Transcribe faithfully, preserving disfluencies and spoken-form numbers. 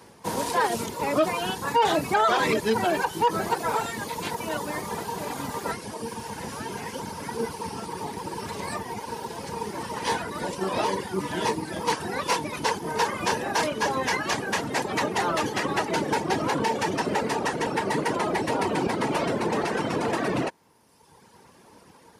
What's that?